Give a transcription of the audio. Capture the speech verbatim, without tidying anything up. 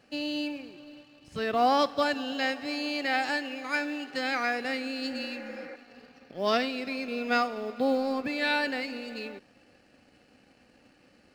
صراط الذين أنعمت عليهم غير المغضوب عليهم